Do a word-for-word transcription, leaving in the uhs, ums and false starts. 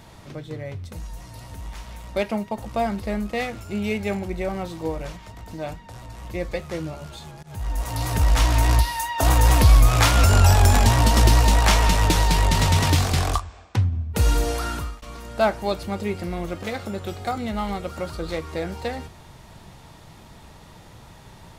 потеряете. Поэтому покупаем ТНТ и едем, где у нас горы. Да. И опять поймаемся. Так, вот, смотрите, мы уже приехали. Тут камни, нам надо просто взять ТНТ.